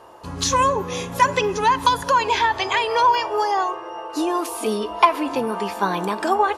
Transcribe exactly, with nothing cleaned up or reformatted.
True. Something dreadful's going to happen. I know it will. You'll see. Everything will be fine. Now go watch.